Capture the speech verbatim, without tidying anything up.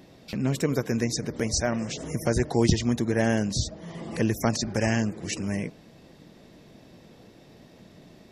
Nós temos a tendência de pensarmos em fazer coisas muito grandes, elefantes brancos, não é?